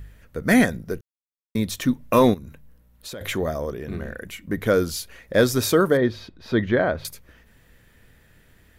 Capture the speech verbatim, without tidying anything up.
But man, the needs to own sexuality in mm. marriage, because as the surveys suggest,